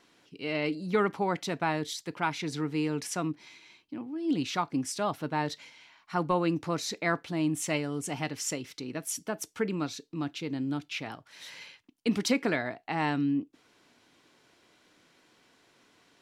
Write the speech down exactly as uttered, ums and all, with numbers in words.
Uh, your report about the crashes revealed some, you know, really shocking stuff about how Boeing put airplane sales ahead of safety. That's that's pretty much much in a nutshell. In particular, um,